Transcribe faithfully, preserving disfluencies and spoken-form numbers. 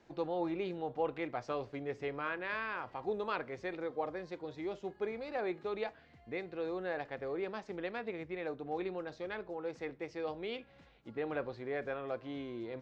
Automovilismo, porque el pasado fin de semana Facundo Márquez, el riocuartense, consiguió su primera victoria dentro de una de las categorías más emblemáticas que tiene el automovilismo nacional, como lo es el T C dos mil, y tenemos la posibilidad de tenerlo aquí en